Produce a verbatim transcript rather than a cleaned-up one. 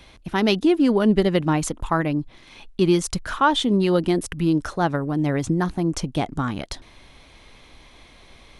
If I may give you one bit of advice at parting, it is to caution you against being clever when there is nothing to get by it.